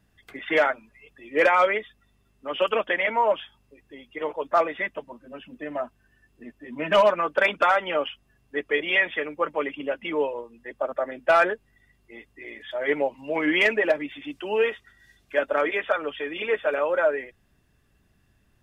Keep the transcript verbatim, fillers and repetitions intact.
que sean este, graves. Nosotros tenemos, este, quiero contarles esto porque no es un tema este, menor, ¿no? treinta años de experiencia en un cuerpo legislativo departamental. Este, sabemos muy bien de las vicisitudes que atraviesan los ediles a la hora de